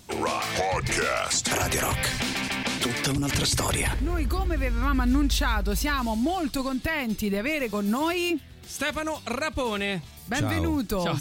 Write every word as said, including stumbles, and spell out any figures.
Rock Podcast. Radio Rock. Tutta un'altra storia. Noi, come vi avevamo annunciato, siamo molto contenti di avere con noi Stefano Rapone. Benvenuto. Ciao. Ciao.